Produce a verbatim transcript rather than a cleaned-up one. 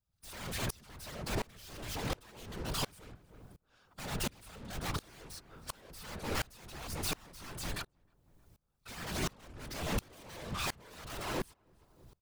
zweiundvierzig Prozent der gestellten Betroffen. Ein Artikel von Black News vom zweiten März zweitausendzweiundzwanzig.